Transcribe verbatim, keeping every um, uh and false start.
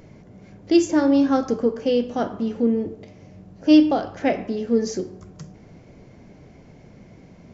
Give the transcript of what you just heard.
please tell me how to cook Claypot Bee Hoon Claypot Crab Bee Hoon Soup